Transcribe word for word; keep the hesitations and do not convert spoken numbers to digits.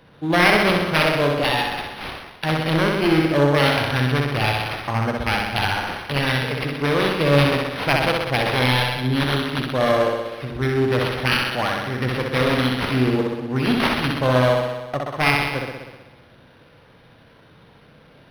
A lot of incredible guests. I've interviewed over one hundred guests on the podcast, and it's really been such a pleasure meeting people through this platform, through this ability to reach people across the